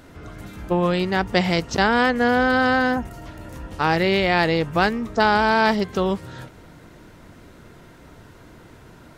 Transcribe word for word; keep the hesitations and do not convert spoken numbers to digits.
कोई ना पहचाना, अरे अरे बनता है तो